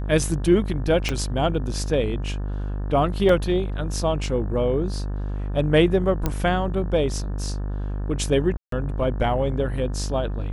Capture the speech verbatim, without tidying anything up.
As the Duke and Duchess mounted the stage, Don Quixote and Sancho rose and made them a profound obeisance, which they returned by bowing their heads slightly.